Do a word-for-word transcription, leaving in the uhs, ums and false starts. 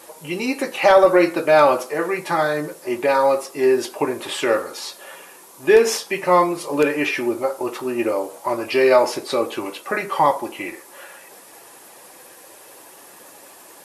You need to calibrate the balance every time a balance is put into service. This becomes a little issue with, with Toledo on the J L six oh two. It's pretty complicated.